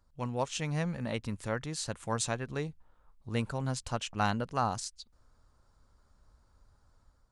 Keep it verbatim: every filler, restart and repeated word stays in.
When watching him in eighteen thirty said foresightedly, "Lincoln has touched land at last."